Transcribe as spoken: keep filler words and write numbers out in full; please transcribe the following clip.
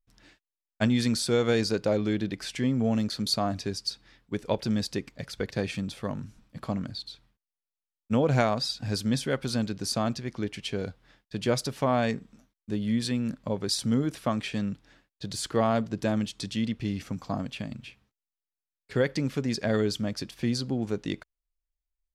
and using surveys that diluted extreme warnings from scientists with optimistic expectations from economists. Nordhaus has misrepresented the scientific literature to justify the using of a smooth function to describe the damage to G D P from climate change. Correcting for these errors makes it feasible that the